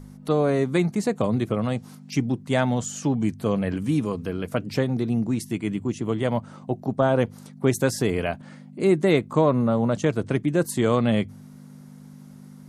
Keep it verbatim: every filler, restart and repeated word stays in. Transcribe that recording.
otto e venti secondi, però noi ci buttiamo subito nel vivo delle faccende linguistiche di cui ci vogliamo occupare questa sera, ed è con una certa trepidazione